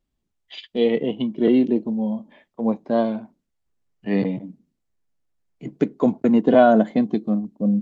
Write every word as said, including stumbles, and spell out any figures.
Eh, es increíble cómo, cómo está eh, pe- compenetrada la gente con, con,